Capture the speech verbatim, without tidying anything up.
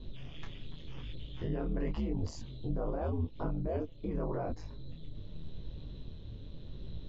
Llambrequins, de l'elm en verd i daurat.